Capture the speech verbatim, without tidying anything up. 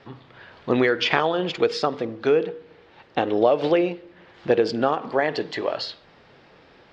when we are challenged with something good and lovely that is not granted to us,